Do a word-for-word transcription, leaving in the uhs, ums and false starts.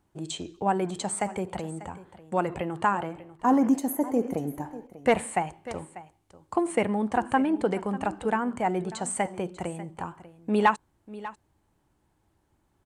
o alle diciassette e trenta? Vuole prenotare? Alle diciassette e trenta. Perfetto. Confermo un trattamento decontratturante alle diciassette e trenta. Mi lascia